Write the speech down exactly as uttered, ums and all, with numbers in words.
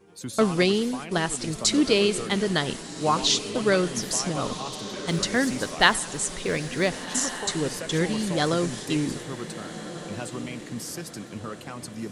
A rain lasting two days and a night washed the roads of snow and turned the fast-disappearing drifts to a dirty yellow hue. Has remained consistent in her accounts of the